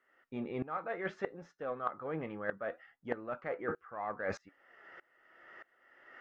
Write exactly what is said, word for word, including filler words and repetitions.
in, in not that you're sitting still, not going anywhere, but you look at your progress.